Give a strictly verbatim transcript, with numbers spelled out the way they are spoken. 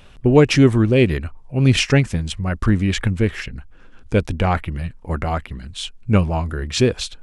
But what you have related only strengthens my previous conviction that the document or documents no longer exist.